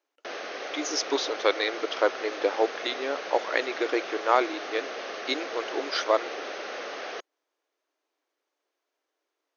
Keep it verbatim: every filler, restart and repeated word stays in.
Dieses Busunternehmen betreibt neben der Hauptlinie auch einige Regionallinien in und um Schwanden.